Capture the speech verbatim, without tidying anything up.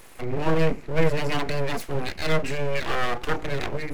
Good morning, ladies and gentlemen. That's from the energy uh, company that we